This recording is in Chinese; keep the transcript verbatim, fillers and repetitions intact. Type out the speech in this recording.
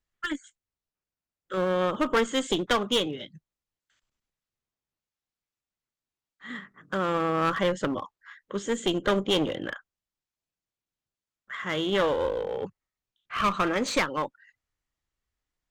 呃，会不会是行动电源？呃，还有什么？不是行动电源呢、还有，好好难想哦。